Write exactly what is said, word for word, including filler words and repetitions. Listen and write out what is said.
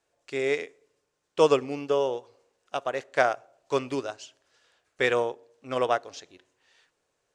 que todo el mundo aparezca con dudas, pero no lo va a conseguir.